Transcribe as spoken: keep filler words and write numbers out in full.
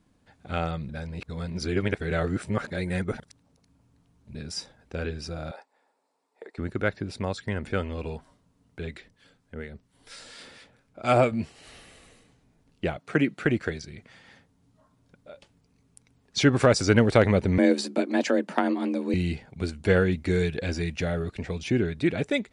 Um, then they go in and zoom me the our roof not going down, but it is. That is, uh, here, can we go back to the small screen? I'm feeling a little big. There we go. Um, yeah, pretty, pretty crazy. Uh, Superfrost says, I know we're talking about the moves, but Metroid Prime on the Wii was very good as a gyro-controlled shooter. Dude, I think